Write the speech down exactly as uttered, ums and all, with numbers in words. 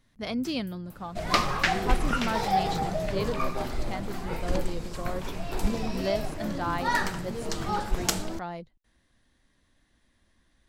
The Indian, on the contrary, has his imagination inflated with the pretended nobility of his origin, and lives and dies in the midst of his green pride.